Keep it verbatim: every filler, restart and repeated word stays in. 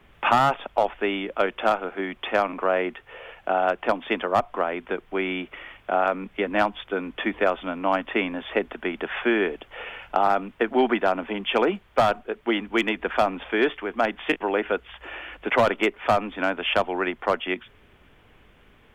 part of the Otahuhu town grade, uh, town centre upgrade that we um, announced in two thousand nineteen has had to be deferred. Um, it will be done eventually, but we we need the funds first. We've made several efforts to try to get funds, you know, the shovel-ready projects,